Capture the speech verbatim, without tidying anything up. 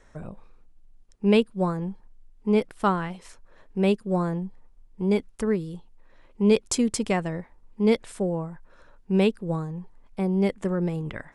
row. Make one, knit five, make one, knit three, knit two together, knit four, make one, and knit the remainder.